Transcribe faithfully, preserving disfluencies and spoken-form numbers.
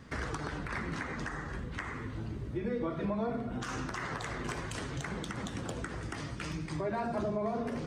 विवेक भट्टी मगर, कैलाश थापा मगर।